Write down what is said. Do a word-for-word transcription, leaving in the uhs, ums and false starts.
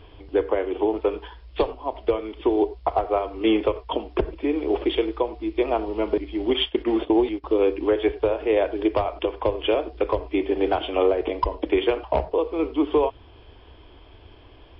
their private homes, and some have done so as a means of competing, officially competing. And remember, if you wish to do so, you could register here at the Department of Culture to compete in the National Lighting Competition, or persons do so